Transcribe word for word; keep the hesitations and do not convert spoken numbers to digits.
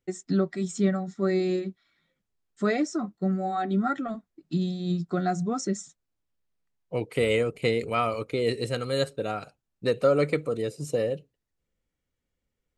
pues, lo que hicieron fue, fue eso, como animarlo y con las voces. Ok, ok, wow, ok, esa no me la esperaba. De todo lo que podría suceder.